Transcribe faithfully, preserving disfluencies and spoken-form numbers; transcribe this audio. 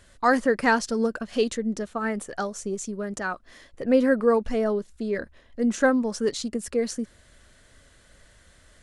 Arthur cast a look of hatred and defiance at Elsie as he went out, that made her grow pale with fear, and tremble so that she could scarcely